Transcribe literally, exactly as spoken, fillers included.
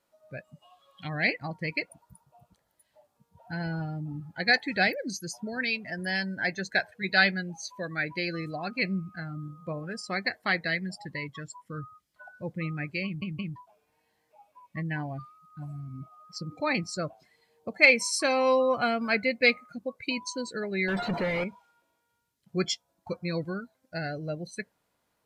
But, alright, I'll take it. Um, I got two diamonds this morning, and then I just got three diamonds for my daily login um, bonus. So I got five diamonds today just for opening my game. And now uh, um, some coins. So, okay, so um, I did bake a couple pizzas earlier today, which put me over uh, level six.